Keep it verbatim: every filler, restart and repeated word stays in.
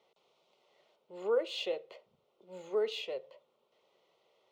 Worship, worship.